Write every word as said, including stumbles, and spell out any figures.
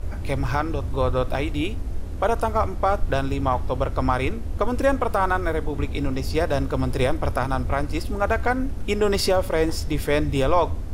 kemhan titik go titik i d, pada tanggal empat dan lima Oktober kemarin, Kementerian Pertahanan Republik Indonesia dan Kementerian Pertahanan Prancis mengadakan Indonesia-France Defense Dialogue